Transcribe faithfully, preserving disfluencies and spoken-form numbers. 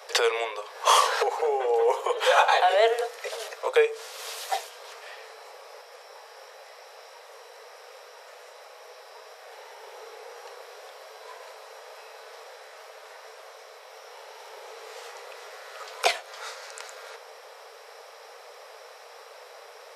Del mundo. Oh. A verlo. Ok.